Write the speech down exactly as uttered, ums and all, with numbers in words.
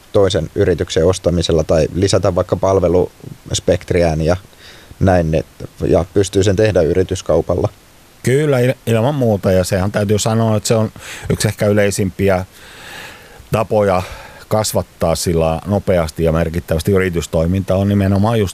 toisen yrityksen ostamisella tai lisätä vaikka palveluspektriään ja näin, että, ja pystyy sen tehdä yrityskaupalla. Kyllä, ilman muuta, ja sehän täytyy sanoa, että se on yksi ehkä yleisimpiä tapoja kasvattaa sillä nopeasti ja merkittävästi yritystoimintaa on nimenomaan just